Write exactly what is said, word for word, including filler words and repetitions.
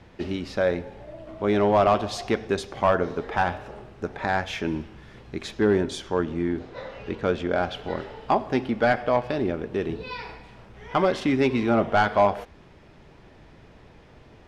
Did he say, well, you know what, I'll just skip this part of the path, the passion experience for you because you asked for it? I don't think he backed off any of it, did he? How much do you think he's going to back off